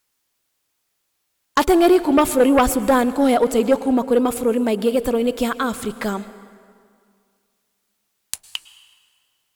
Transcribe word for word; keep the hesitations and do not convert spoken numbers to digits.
Ateng'eri kuma bũrũri wa Sudan kũhoya ũteithio kuma kũrĩ mabũrũri maingĩ gĩtarũ-inĩ kĩa Afrika.